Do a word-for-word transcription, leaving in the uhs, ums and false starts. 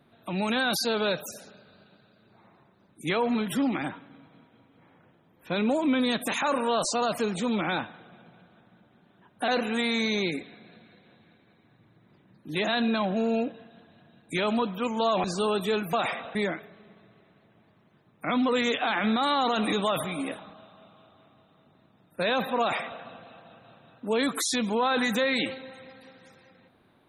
مناسبة يوم الجمعة، فالمؤمن يتحرى صلاة الجمعة الري، لأنه يمد الله عز وجل في عمره أعمارا إضافية، فيفرح ويكسب والديه